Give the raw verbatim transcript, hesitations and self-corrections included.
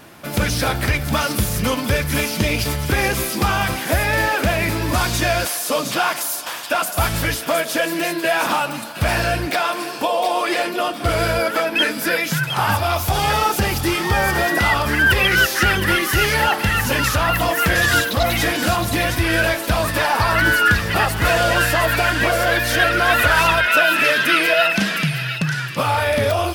Frischer kriegt man's nun wirklich nicht. Bismarck, Hering, Matjes und Lachs, das Backfischbrötchen in der Hand, Wellengamm, Bojen und Möwen in Sicht. Aber Vorsicht, die Möwen haben dich im Visier, sind scharf auf Fisch, Brötchen klaust dir direkt aus der Hand. Pass bloß auf dein Brötchen, auf Raten wir dir. Bei uns